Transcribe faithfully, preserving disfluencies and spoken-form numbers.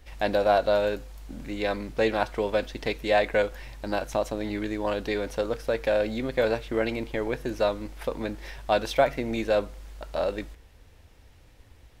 and uh, that uh, the um, Blade Master will eventually take the aggro, and that's not something you really want to do. And so it looks like uh, Yumiko is actually running in here with his um, footman, uh, distracting these uh, uh, the